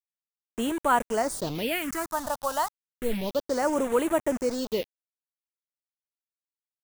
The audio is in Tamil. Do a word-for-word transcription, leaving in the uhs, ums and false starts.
தீம் பார்க்ல செம்மையா என்ஜாய் பண்ற போல. உன் முகத்துல ஒரு ஒளிவட்டம் தெரியுது.